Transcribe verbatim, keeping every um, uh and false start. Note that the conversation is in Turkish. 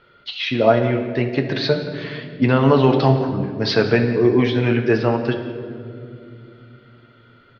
İki kişiyle aynı yurt denk getirsen inanılmaz ortam kuruluyor. Mesela ben o o yüzden öyle bir dezavantaj